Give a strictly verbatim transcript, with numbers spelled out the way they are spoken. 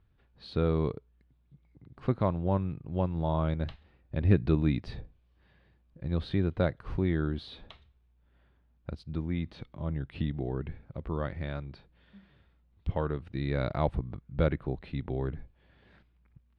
So click on one, one line and hit delete. And you'll see that that clears. That's delete on your keyboard, upper right hand part of the uh, alphabetical keyboard.